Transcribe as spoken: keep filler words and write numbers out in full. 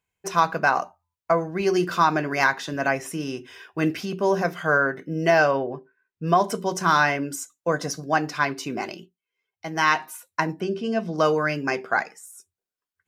talk about a really common reaction that I see when people have heard no multiple times or just one time too many. And that's, I'm thinking of lowering my price.